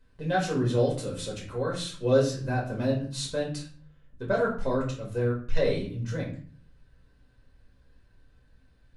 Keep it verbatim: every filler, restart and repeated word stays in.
The natural result of such a course was that the men spent the better part of their pay in drink.